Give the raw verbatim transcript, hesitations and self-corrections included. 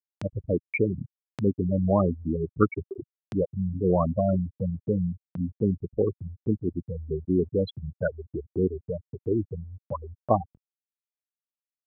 appetite change, making them wise beyond purchasers, yet go on buying the same things in the same proportion simply because they do adjustments that would give greater justification in twenty-five.